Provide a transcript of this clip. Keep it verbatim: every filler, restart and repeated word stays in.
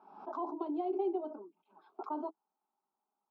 халқыма не айтайын деп отырмын. Қазақ